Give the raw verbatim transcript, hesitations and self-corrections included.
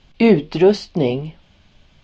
Utrustning.